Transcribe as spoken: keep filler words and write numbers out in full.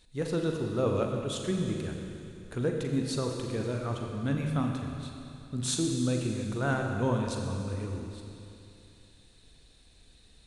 Yet a little lower and a stream began, collecting itself together out of many fountains, and soon making a glad noise among the hills.